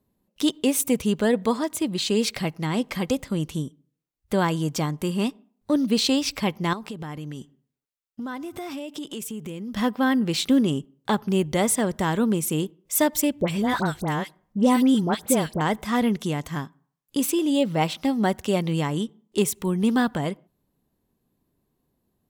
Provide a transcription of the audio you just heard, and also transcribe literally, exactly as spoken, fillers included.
कि इस तिथि पर बहुत सी विशेष घटनाएं घटित हुई थीं। तो आइए जानते हैं उन विशेष घटनाओं के बारे में। मान्यता है कि इसी दिन भगवान विष्णु ने अपने दस अवतारों में से सबसे पहला अवतार यानी मत्स्य अवतार धारण किया था। इसीलिए वैष्णव मत के अनुयायी इस पूर्णिमा पर